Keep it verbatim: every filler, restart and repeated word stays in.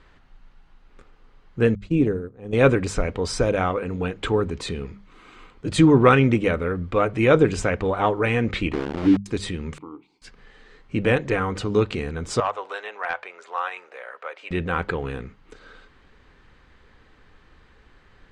Then Peter and the other disciple set out and went toward the tomb. The two were running together, but the other disciple outran Peter and reached the tomb first. He bent down to look in and saw the linen wrappings lying there, but he did not go in.